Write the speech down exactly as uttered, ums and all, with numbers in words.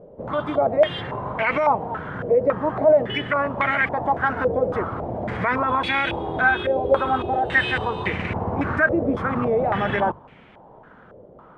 প্রতিবাদে এবং এই যে বুকখালেন চিত্রায়ন করার একটা চক্রান্ত চলছে, বাংলা ভাষার অবদমন করার চেষ্টা করছে ইত্যাদি বিষয় নিয়েই আমাদের